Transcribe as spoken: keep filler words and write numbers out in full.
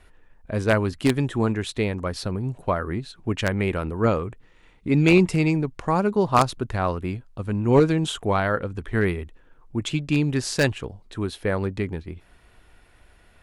as I was given to understand by some inquiries which I made on the road, in maintaining the prodigal hospitality of a northern squire of the period, which he deemed essential to his family dignity.